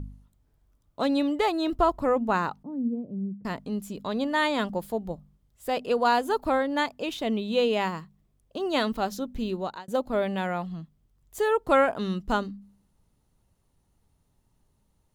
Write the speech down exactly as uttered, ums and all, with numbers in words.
Onyim dɛ nyimpa kor bɔ a ɔnyɛ enyika nti ɔnye n'ayankofo bɔ. Sɛ ewɔ adzekor na ehwɛ no yie a, inya mfaso pii wɔ adzekor nara ho. Tir kor mpam.